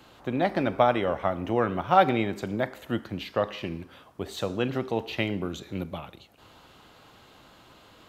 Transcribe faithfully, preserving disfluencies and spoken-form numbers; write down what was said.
The neck and the body are Honduran mahogany, and it's a neck-through construction with cylindrical chambers in the body.